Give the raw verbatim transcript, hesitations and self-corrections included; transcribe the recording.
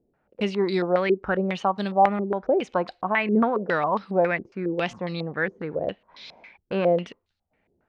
because you're you're really putting yourself in a vulnerable place. Like I know a girl who I went to Western University with, and